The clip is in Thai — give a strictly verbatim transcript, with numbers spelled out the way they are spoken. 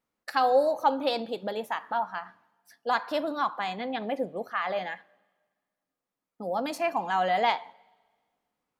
เขาคอมเพลนผิดบริษัทเปล่าคะล็อตที่เพิ่งออกไปนั่นยังไม่ถึงลูกค้าเลยนะหนูว่าไม่ใช่ของเราแล้วแหละ